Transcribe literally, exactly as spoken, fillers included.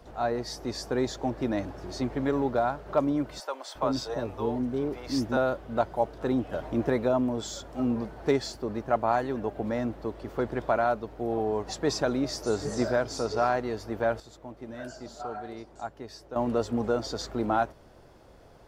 a estes três continentes. Em primeiro lugar, o caminho que estamos fazendo em vista da COP trinta. Entregamos um texto de trabalho, um documento que foi preparado por especialistas de diversas áreas, diversos continentes, sobre a questão das mudanças climáticas.